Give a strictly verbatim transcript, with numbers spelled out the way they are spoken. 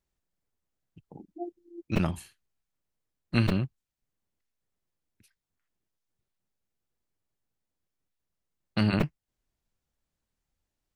No. Ujú. Ujú.